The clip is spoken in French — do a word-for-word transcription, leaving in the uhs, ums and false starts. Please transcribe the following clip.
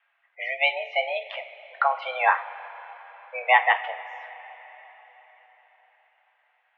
Juveni Scénic continua. Hubert Perkins.